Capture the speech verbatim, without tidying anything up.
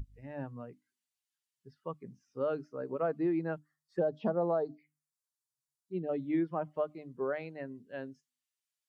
damn, like, this fucking sucks. Like, what do I do? You know, should I try to, like, you know, use my fucking brain and, and